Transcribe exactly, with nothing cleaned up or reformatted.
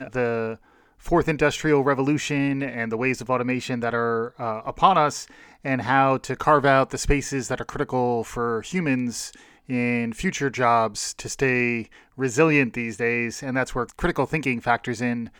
the fourth industrial revolution and the ways of automation that are uh, upon us, and how to carve out the spaces that are critical for humans in future jobs to stay resilient these days. And that's where critical thinking factors in